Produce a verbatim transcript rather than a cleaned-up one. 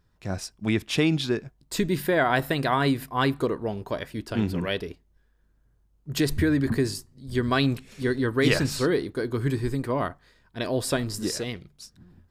Cass, we have changed it. To be fair, I think I've I've got it wrong quite a few times mm-hmm. already. Just purely because your mind, you're, you're racing yes. through it. You've got to go, who do you think you are? And it all sounds the yeah. same.